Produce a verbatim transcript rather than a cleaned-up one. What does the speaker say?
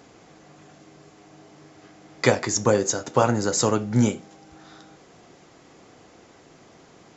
как избавиться от парня за сорок дней